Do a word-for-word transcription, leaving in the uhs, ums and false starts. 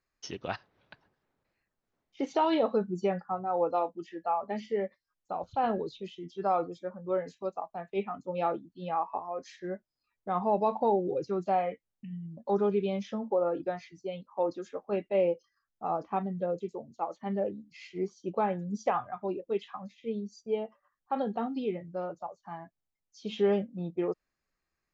奇怪。吃宵夜会不健康，那我倒不知道。但是早饭我确实知道，就是很多人说早饭非常重要，一定要好好吃。然后包括我就在嗯欧洲这边生活了一段时间以后，就是会被呃他们的这种早餐的饮食习惯影响，然后也会尝试一些他们当地人的早餐。其实你比如